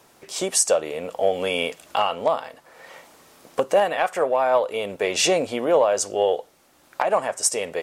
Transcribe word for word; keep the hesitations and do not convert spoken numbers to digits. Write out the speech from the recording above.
keep studying only online. But then after a while in Beijing, he realized, well, I don't have to stay in